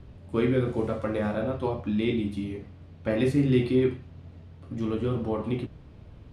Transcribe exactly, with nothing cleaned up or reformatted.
कोई भी अगर कोटा पढ़ने आ रहा है ना तो आप ले लीजिए, पहले से ही लेके जूलॉजी और बॉटनी की